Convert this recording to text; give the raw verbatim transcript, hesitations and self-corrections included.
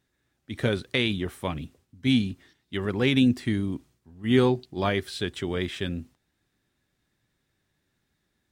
because A, you're funny. B, you're relating to real life situation.